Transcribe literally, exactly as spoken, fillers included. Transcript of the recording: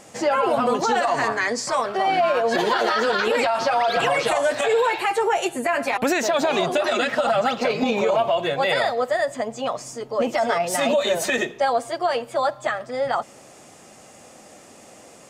是要让他们知道很难受，对，什么叫难受？你一讲笑话就好笑。因为整个聚会他就会一直这样讲。不是笑笑，你真的有在课堂上可以利用宝典内容？我真的我真的曾经有试过。你讲哪一次？试过一次。对，我试过一次，我讲就是老师。